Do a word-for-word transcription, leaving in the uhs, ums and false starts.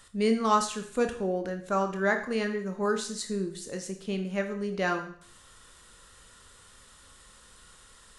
Min lost her foothold and fell directly under the horses' hooves as they came heavily down.